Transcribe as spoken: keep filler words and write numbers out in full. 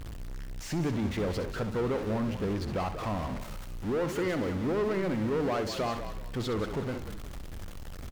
See the details at Kubota Orange Days dot com. Your family, your land, and your livestock deserve equipment